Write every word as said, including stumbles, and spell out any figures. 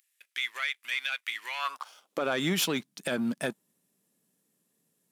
be right, may not be wrong, but I usually am at